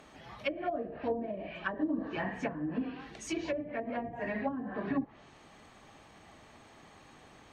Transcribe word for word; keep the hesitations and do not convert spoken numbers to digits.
E noi come adulti, anziani, si cerca di essere quanto più